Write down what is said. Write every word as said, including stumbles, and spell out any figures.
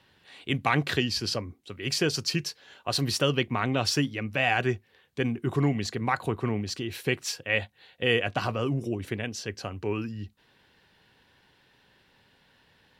en bankkrise, som, som vi ikke ser så tit, og som vi stadigvæk mangler at se, jamen hvad er det, den økonomiske, makroøkonomiske effekt af, at der har været uro i finanssektoren, både i